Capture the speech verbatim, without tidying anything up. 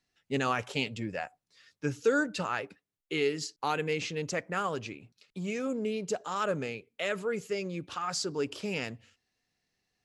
You know, I can't do that. The third type is automation and technology. You need to automate everything you possibly can.